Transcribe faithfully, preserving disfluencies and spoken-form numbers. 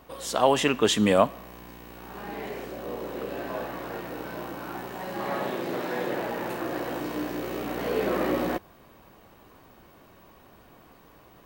싸우실 것이며